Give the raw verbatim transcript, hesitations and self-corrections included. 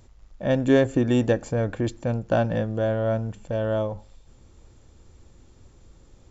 Andre Filipe Desker Kirsten Tan and Brian Farrell